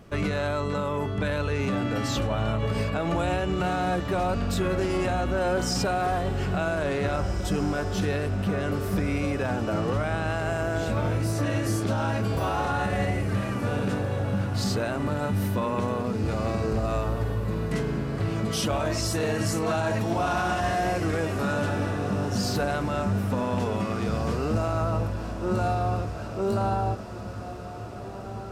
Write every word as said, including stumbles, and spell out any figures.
A yellow belly and a swam, and when I got to the other side, I up to my chicken feed and I ran. Choices like white river, semaphore your love. Choices like white river, semaphore your love, love, love.